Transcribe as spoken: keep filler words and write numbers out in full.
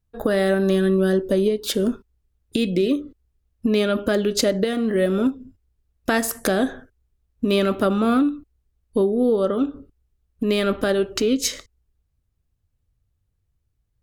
Akwero nino nywal pa Yecu, Idi, nino pa Lucaden remo, Paska, nino pa mon, Owuro, nino pa Lutich.